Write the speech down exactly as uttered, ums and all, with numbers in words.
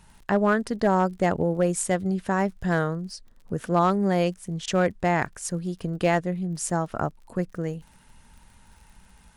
I want a dog that will weigh seventy-five pounds, with long legs and short back so he can gather himself up quickly.